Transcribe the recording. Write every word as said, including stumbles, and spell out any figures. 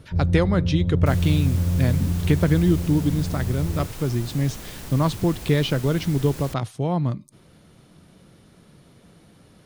Até uma dica para quem né, quem tá vendo no YouTube, no Instagram, não dá para fazer isso, mas no nosso podcast agora a gente mudou a plataforma.